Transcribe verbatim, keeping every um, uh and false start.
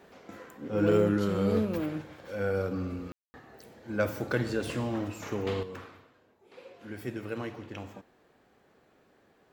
Euh, le, le, euh, la focalisation sur le fait de vraiment écouter l'enfant.